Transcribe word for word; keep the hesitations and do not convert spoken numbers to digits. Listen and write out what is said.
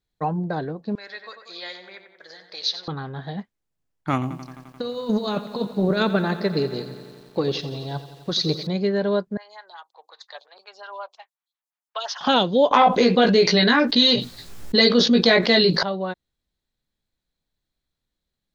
Prompt डालो कि मेरे को एआई में प्रेजेंटेशन बनाना है, हाँ। तो वो आपको पूरा बना के दे देगा। कोई इशू नहीं है, आपको कुछ लिखने की जरूरत नहीं है, ना आपको कुछ करने की जरूरत है। बस हाँ, वो आप एक बार देख लेना कि लाइक उसमें क्या क्या लिखा हुआ है।